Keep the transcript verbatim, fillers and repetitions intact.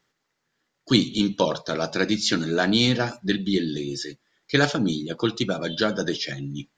Qui importa la tradizione laniera del biellese, che la famiglia coltivava già da decenni.